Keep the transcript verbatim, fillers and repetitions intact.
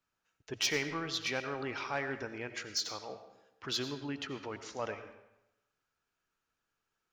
The chamber is generally higher than the entrance tunnel, presumably to avoid flooding.